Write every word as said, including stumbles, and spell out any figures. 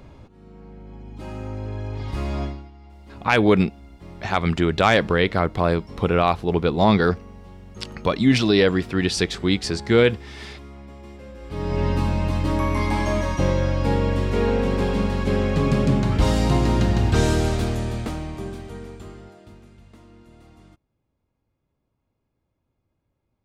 I wouldn't have them do a diet break. I would probably put it off a little bit longer, but usually every three to six weeks is good.